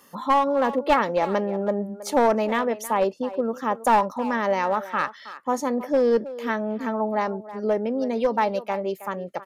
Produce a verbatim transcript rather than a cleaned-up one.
ห้องแล้วทุกอย่างเนี่ยมันมันโชว์ในหน้าเว็บไซต์ที่คุณลูกค้าจองเข้ามาแล้วอะค่ะเพราะฉะนั้นคือทางทางโรงแรมเลยไม่มีนโยบายในการรีฟันกับ